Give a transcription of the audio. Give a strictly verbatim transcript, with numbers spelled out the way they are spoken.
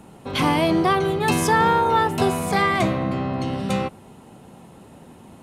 Pain down in your soul was the same.